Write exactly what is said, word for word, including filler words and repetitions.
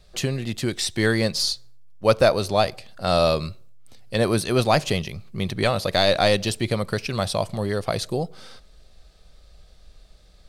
opportunity to experience what that was like. Um, and it was, it was life-changing. I mean, to be honest, like I, I had just become a Christian my sophomore year of high school.